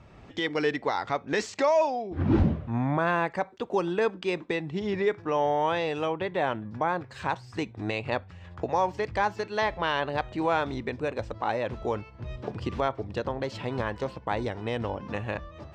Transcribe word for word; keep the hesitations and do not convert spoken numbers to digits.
เกมกันเลยดีกว่าครับ let's go มาครับทุกคนเริ่มเกมเป็นที่เรียบร้อยเราได้ด่านบ้านคลาสสิกนะครับผมเอาเซตการ์ดเซตแรกมานะครับที่ว่ามีเป็นเพื่อนกับสไปร์อะทุกคนผมคิดว่าผมจะต้องได้ใช้งานเจ้าสไปร์อย่างแน่นอนนะฮะ